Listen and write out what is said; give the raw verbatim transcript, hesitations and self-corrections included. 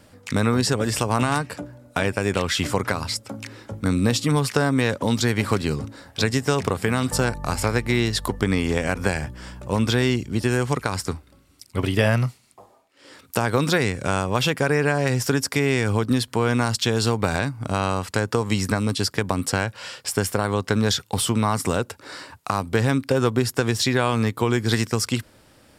Jmenuji se Vladislav Hanák a je tady další forecast. Mým dnešním hostem je Ondřej Vychodil, ředitel pro finance a strategii skupiny J R D. Ondřej, vítejte u forecastu. Dobrý den. Tak Ondřej, vaše kariéra je historicky hodně spojená s ČSOB. V této významné české bance jste strávil téměř osmnáct let a během té doby jste vystřídal několik ředitelských